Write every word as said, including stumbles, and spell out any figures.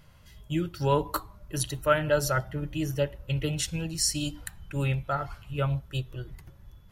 Youth work is defined as activities that intentionally seek to impact young people.